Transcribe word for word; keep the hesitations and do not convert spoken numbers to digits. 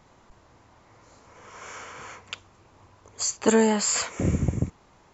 стресс